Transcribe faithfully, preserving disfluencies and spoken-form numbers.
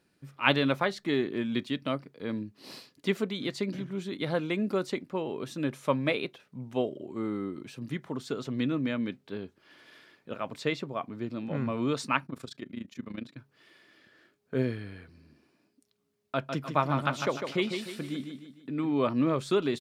Ej, den er faktisk øh, legit nok. Øhm, det er fordi, jeg tænkte lige pludselig, jeg havde længe gået og tænkt på sådan et format, hvor, øh, som vi producerede, som mindede mere om et, øh, et rapportageprogram i virkeligheden, hvor mm. man var ude og snakke med forskellige typer mennesker. Øh, og det, og det kunne bare være en ret sjov case, case fordi nu, nu har jeg jo siddet og læst